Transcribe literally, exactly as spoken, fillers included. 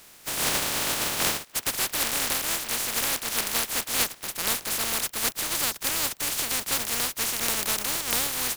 Здесь играет уже двадцать лет. Остановка Самарского ТЮЗа открыла в тысяча девятьсот девяносто седьмом году новую